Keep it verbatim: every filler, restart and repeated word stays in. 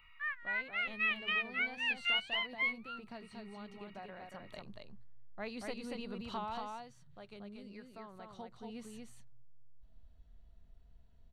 right? And then the willingness to stop everything because you want to get better at something, right? You said you would even pause, like and mute your phone, like hold please.